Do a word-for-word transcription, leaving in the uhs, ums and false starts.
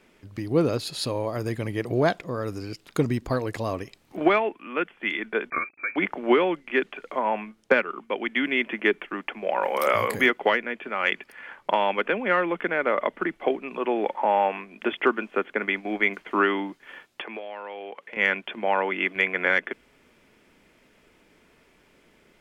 be with us. So are they going to get wet, or are they just going to be partly cloudy? Well, let's see. The week will get um, better, but we do need to get through tomorrow. Uh, okay. It'll be a quiet night tonight. Um, but then we are looking at a, a pretty potent little um, disturbance that's going to be moving through tomorrow and tomorrow evening, and then it could